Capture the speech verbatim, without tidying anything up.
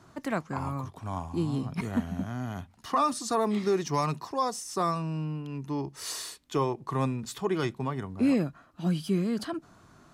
하더라고요. 아, 그렇구나. 예, 예. 예. 프랑스 사람들이 좋아하는 크루아상도 저 그런 스토리가 있고 막 이런가요? 예. 아, 이게 참